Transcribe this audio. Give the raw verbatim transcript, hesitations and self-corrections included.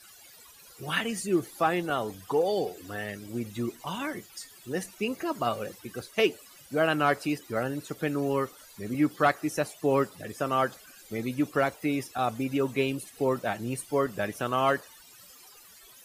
What is your final goal, man, with your art? Let's think about it because, hey, you are an artist, you are an entrepreneur, maybe you practice a sport, that is an art. Maybe you practice a video game sport, an e-sport, that is an art.